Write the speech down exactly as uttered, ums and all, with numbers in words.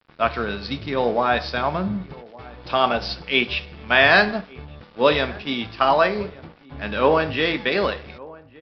Doctor Ezekiel Y. Salmon, Thomas H. Mann, William P. Tolley, and Owen J. Bailey.